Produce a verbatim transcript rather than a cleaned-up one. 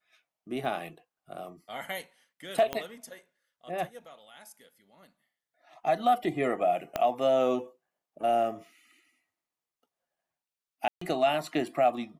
behind. Um, All right, good. Techni- well, let me tell you. I'll yeah. tell you about Alaska if you want. I'd love to hear about it. Although um, I think Alaska is probably